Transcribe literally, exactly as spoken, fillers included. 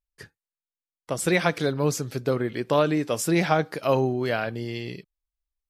تصريحك للموسم في الدوري الإيطالي، تصريحك أو يعني